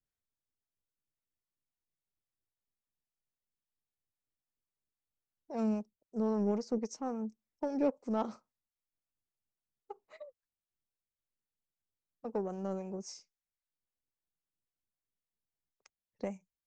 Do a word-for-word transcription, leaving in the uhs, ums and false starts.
응, 너는 머릿속이 참 텅비었구나 하고 만나는 거지. 그래.